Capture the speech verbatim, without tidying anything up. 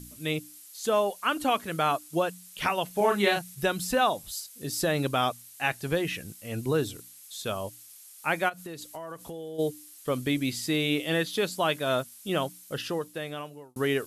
So I'm talking about what California themselves is saying about Activision and Blizzard. So I got this article from B B C, and it's just like a, you know, a short thing. I'm going to read it